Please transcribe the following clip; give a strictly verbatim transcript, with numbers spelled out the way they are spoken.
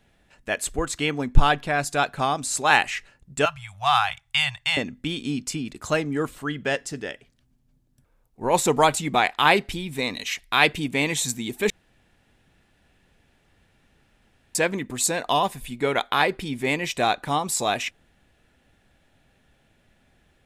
That's sportsgamblingpodcast.com slash W Y N N B E T to claim your free bet today. We're also brought to you by IPVanish. IPVanish is the official seventy percent off if you go to ipvanish.com slash